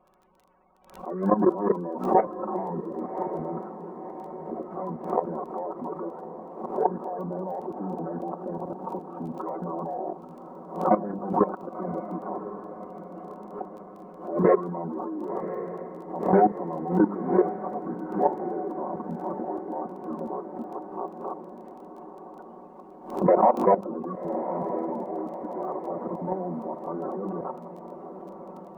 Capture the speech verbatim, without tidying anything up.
I remember hearing that rock sound at the time. The sound starting to talk like a forty-five man officers and able to think of cooks and governor and all. How they progressed between us and others. And I remember a motion on the nuclear list that would be disrupted at the time from my voice lines to the rest of the And I hopped up to the distance and I was able to voice to satisfy the known what I had in there.